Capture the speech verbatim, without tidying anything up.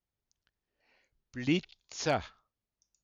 Blitzer